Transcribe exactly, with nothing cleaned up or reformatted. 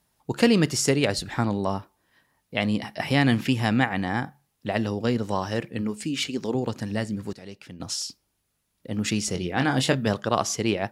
وكلمة السريعة سبحان الله يعني أحيانا فيها معنى لعله غير ظاهر، إنه في شيء ضرورة لازم يفوت عليك في النص لأنه شيء سريع. أنا أشبه القراءة السريعة